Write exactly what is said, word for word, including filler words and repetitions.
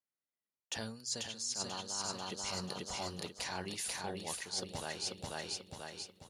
Towns such as Salalah depend upon the Kharif for water supply.